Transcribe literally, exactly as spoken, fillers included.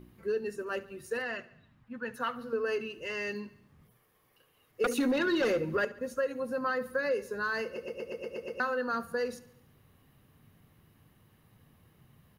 goodness, and like you said, you've been talking to the lady, and it's humiliating. Like, this lady was in my face, and I, out in my face.